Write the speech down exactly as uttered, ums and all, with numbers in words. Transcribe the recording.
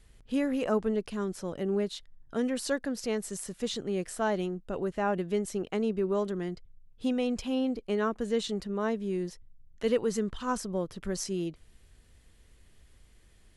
Here he opened a council in which, under circumstances sufficiently exciting but without evincing any bewilderment, he maintained, in opposition to my views, that it was impossible to proceed.